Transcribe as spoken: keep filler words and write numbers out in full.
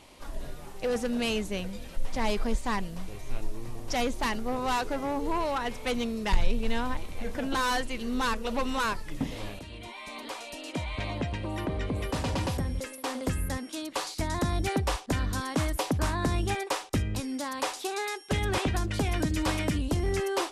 It was amazing ใจค่อยสั่นใจสั่นเพราะว่าคนพูดว่าจะเป็นยังไง you know คนลาวสิหมักแล้วบ่หมัก